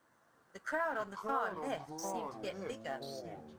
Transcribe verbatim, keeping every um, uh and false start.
The crowd on the far left seemed to get bigger.